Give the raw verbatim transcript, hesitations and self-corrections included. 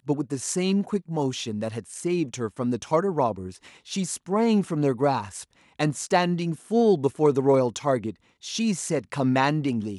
But with the same quick motion that had saved her from the Tartar robbers, she sprang from their grasp, and standing full before the royal target, she said commandingly,